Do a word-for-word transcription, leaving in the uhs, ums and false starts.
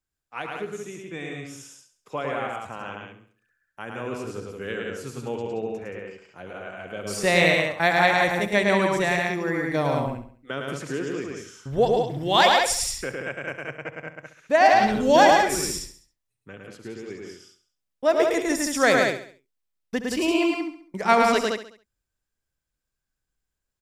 I could see things playoff time. I know this is a very, this is the most bold take I've, I've ever seen. Say it. I, I, I think I know exactly where you're going. Memphis Grizzlies. What? What? that what? Memphis Grizzlies. Let me get this straight. The team, I was like, like